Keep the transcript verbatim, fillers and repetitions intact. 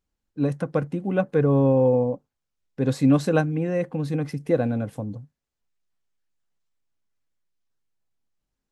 la- estas partículas, pero, pero si no se las mide es como si no existieran en el fondo.